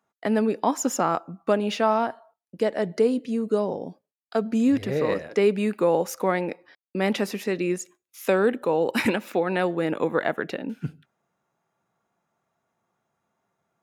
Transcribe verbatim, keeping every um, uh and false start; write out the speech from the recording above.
And then we also saw Bunny Shaw get a debut goal, a beautiful yeah. debut goal, scoring Manchester City's third goal in a four nil win over Everton.